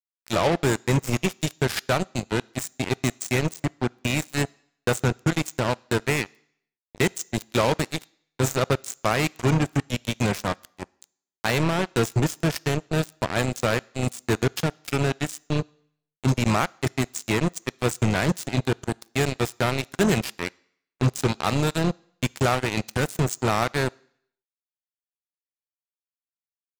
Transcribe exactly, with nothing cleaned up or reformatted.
glaube, wenn sie richtig verstanden wird, ist die Effizienzhypothese das Natürlichste auf der Welt. Letztlich glaube ich, dass es aber zwei Gründe für die Gegnerschaft gibt. Einmal das Missverständnis, vor allem seitens der Wirtschaftsjournalisten, in die Markteffizienz etwas hinein zu interpretieren, was gar nicht drinnen steckt. Und zum anderen die klare Interessenslage